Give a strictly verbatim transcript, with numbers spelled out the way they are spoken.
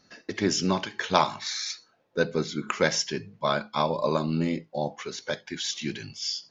It is not a class that was requested by our alumni or prospective students.